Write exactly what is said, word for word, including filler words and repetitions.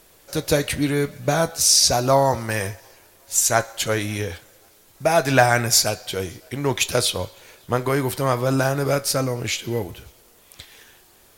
تا تکبیر بعد سلام صد جاییه، بعد لعن صد جایی. این نکته سا من گاهی گفتم اول لعن بعد سلام، اشتباه بوده.